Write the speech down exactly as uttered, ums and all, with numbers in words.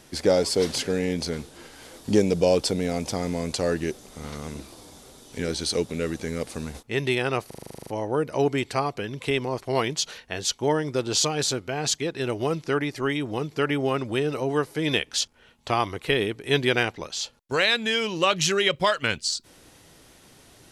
These guys set screens and getting the ball to me on time, on target. Um, you know, it's just opened everything up for me. Indiana forward Obi Toppin came off points and scoring the decisive basket in a one thirty-three one thirty-one win over Phoenix. Tom McCabe, Indianapolis. Brand new luxury apartments.